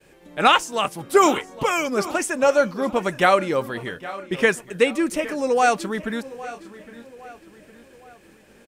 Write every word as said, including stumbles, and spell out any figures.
And Ocelots will do it! Boom! Let's place another group of Agouti over here. Because they do take a little while to reproduce.